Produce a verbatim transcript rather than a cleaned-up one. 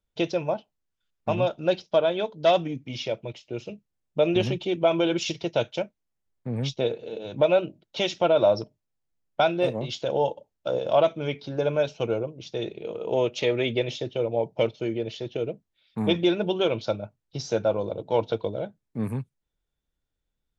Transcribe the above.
şirketin var Hı hı. ama nakit paran yok. Daha büyük bir iş yapmak istiyorsun. Bana Hı diyorsun hı. ki ben böyle bir şirket açacağım. Hı hı. İşte e, bana cash para lazım. Ben de Tamam. işte o e, Arap müvekkillerime soruyorum. İşte e, o çevreyi genişletiyorum, o portföyü genişletiyorum. Hı hı. Ve birini buluyorum sana hissedar olarak, ortak olarak. Hı hı.